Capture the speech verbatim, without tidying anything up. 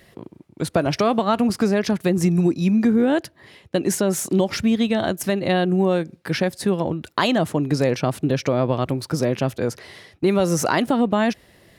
ist bei einer Steuerberatungsgesellschaft, wenn sie nur ihm gehört, dann ist das noch schwieriger, als wenn er nur Geschäftsführer und einer von Gesellschaften der Steuerberatungsgesellschaft ist. Nehmen wir das einfache Beispiel.